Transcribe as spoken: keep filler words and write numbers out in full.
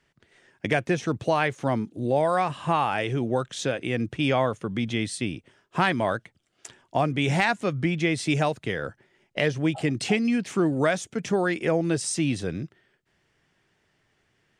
I got this reply from Laura High, who works uh, in P R for B J C. Hi, Mark. On behalf of B J C Healthcare, as we continue through respiratory illness season,